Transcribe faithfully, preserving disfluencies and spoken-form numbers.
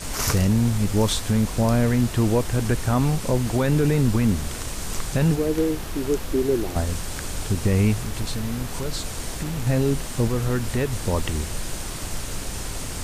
Then it was to inquire into what had become of Gwendoline Wynne, and whether she was still alive. Today it is an inquest being held over her dead body.